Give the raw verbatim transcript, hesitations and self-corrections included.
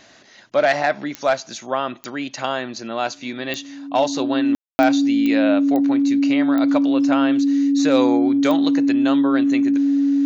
But I have reflashed this ROM three times in the last few minutes. Also went and flashed the uh, four point two camera a couple of times. So don't look at the number and think that the